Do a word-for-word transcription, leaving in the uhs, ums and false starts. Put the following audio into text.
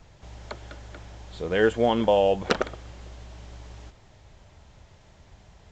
So there's one bulb.